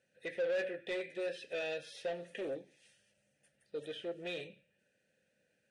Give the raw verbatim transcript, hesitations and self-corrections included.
If I were to take this as sum two, so this would mean